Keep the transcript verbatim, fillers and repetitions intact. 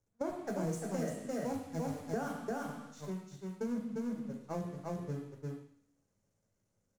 What have I said? What have I done? Done.